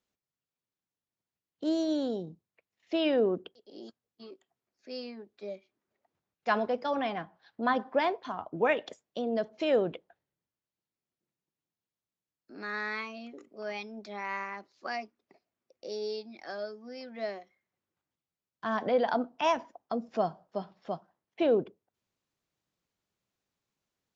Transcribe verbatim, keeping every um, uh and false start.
E. Field. Field. Cả một cái câu này nào. My grandpa works in the field. My grandpa works in a field. À, đây là âm F, âm F, F, F. Field.